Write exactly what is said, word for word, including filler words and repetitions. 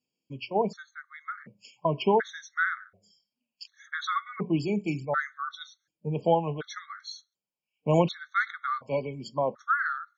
The choices that we make. Our choices matter. And so I want to present these nine verses in the form of a choice. And I want you to think about that, and it's my prayer